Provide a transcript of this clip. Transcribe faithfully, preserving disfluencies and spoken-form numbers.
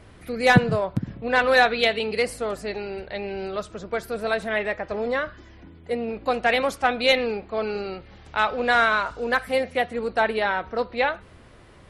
estudiando una nueva vía de ingresos en, en los presupuestos de la Generalitat de Cataluña. En, contaremos también con a, una, una agencia tributaria propia.